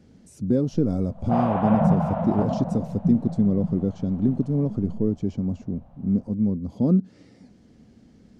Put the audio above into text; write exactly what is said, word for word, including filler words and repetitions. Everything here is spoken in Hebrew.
הסבר שלה על הפער בין הצרפתים, איך שצרפתים כותבים על אוכל ואיך שאנגלים כותבים על אוכל, יכול להיות שיש שם משהו מאוד מאוד נכון.